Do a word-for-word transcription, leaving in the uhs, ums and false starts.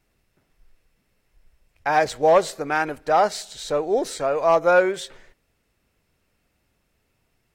As was the man of dust, so also are those